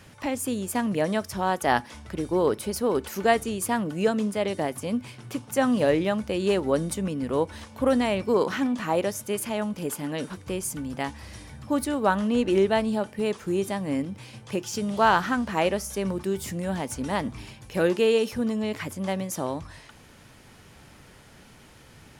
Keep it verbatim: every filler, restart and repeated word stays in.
팔 세 이상 면역 저하자 그리고 최소 두 가지 이상 위험인자를 가진 특정 연령대의 원주민으로 코로나십구 항바이러스제 사용 대상을 확대했습니다. 호주 왕립 일반의협회 부회장은 백신과 항바이러스제 모두 중요하지만 별개의 효능을 가진다면서